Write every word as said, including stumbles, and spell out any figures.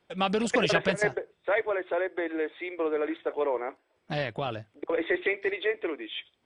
Ma Berlusconi ci ha pensato. Sai quale sarebbe il simbolo della lista Corona? Eh, quale? Se sei intelligente lo dici.